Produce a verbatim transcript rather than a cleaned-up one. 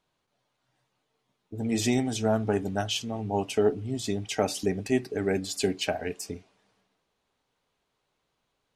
The museum is run by the National Motor Museum Trust Limited, a registered charity.